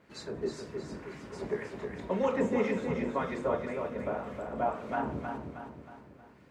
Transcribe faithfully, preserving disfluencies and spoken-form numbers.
of his spirit. And what decisions did you find yourself making about about man, man, man, man?